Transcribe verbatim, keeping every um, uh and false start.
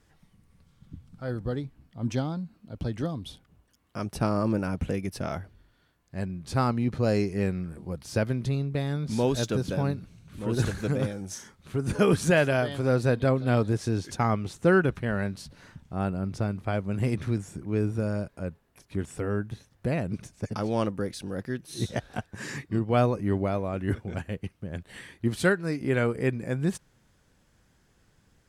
Hi, everybody. I'm John. I play drums. I'm Tom, and I play guitar. And Tom, you play in, what, seventeen bands Most at of this them. point? Most of the bands. For those that uh, for those that don't know, this is Tom's third appearance on Unsigned five one eight with with uh, a, your third band. I want to break some records. Yeah, you're well you're well on your way, man. You've certainly, you know, in and this